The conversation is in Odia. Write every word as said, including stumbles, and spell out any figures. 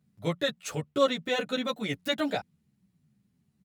ଗୋଟେ ଛୋଟ ରିପେୟାର କରିବାକୁ ଏତେ ଟଙ୍କା!